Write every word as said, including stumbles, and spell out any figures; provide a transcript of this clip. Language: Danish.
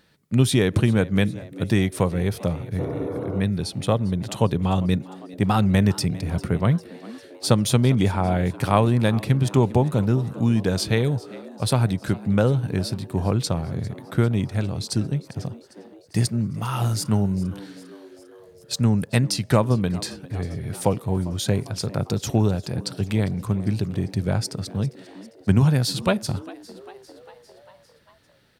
Nu siger jeg primært mænd, og det er ikke for at være efter øh, mændene som sådan, men jeg tror, det er meget mænd. Det er meget en mandeting, det her prepper, ikke? Som, som egentlig har gravet en eller anden kæmpe stor bunker ned ude i deres have, og så har de købt mad, øh, så de kunne holde sig øh, kørende i et halvt års tid, ikke? Altså, det er sådan meget sådan nogle, sådan nogle anti-government øh, folk over i U S A, altså der, der troede, at, at regeringen kun ville dem det, det værste og sådan noget, ikke? Men nu har det altså spredt sig.